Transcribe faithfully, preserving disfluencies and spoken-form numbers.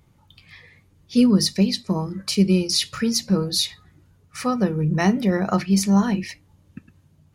He was faithful to these principles for the remainder of his life.